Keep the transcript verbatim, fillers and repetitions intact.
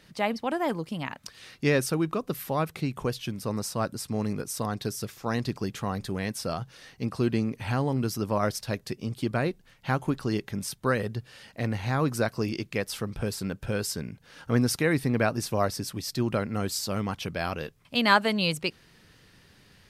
James, what are they looking at? Yeah, so we've got the five key questions on the site this morning that scientists are frantically trying to answer, including how long does the virus take to incubate, how quickly it can spread, and how exactly it gets from person to person. I mean, the scary thing about this virus is we still don't know so much about it. In other news, big